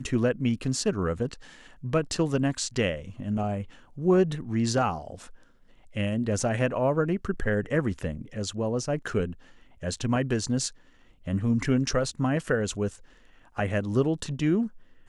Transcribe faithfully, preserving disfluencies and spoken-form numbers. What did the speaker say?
to let me consider of it, but till the next day, and I would resolve. And as I had already prepared everything as well as I could as to my business, and whom to entrust my affairs with, I had little to do